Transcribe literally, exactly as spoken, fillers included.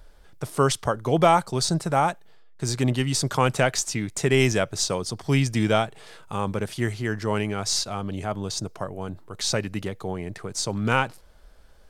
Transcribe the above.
the first part. Go back, listen to that, because it's going to give you some context to today's episode. So please do that. Um, but if you're here joining us um, and you haven't listened to part one, we're excited to get going into it. So Matt,